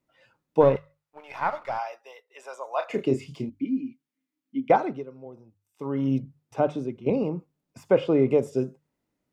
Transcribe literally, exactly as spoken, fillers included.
But when you have a guy that is as electric as he can be, you got to get him more than three touches a game, especially against a